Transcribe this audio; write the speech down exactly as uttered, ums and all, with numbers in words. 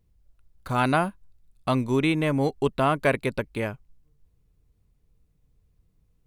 ਖਾਣਾ?” ਅੰਗੂਰੀ ਨੇ ਮੂੰਹ ਉਤਾਂਹ ਕਰ ਕੇ ਤੱਕਿਆ.